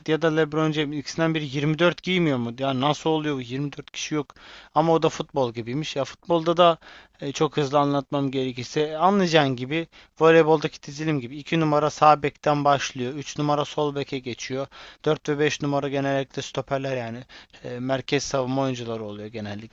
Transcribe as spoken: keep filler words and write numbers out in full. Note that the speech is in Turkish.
ya da LeBron James ikisinden biri yirmi dört giymiyor mu? Ya nasıl oluyor bu? yirmi dört kişi yok. Ama o da futbol gibiymiş. Ya futbolda da e, çok hızlı anlatmam gerekirse anlayacağın gibi voleyboldaki dizilim gibi iki numara sağ bekten başlıyor. üç numara sol beke geçiyor. dört ve beş numara genellikle stoperler yani e, merkez savunma oyuncuları oluyor genellikle.